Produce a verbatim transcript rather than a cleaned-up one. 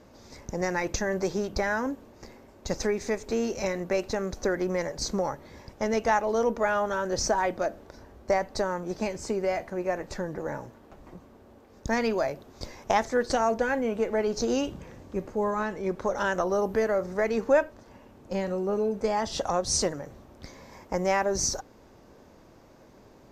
And then I turned the heat down to three fifty and baked them thirty minutes more. And they got a little brown on the side, but that um, you can't see that because we got it turned around. Anyway, after it's all done and you get ready to eat, you pour on, you put on a little bit of Reddi-wip and a little dash of cinnamon. And that is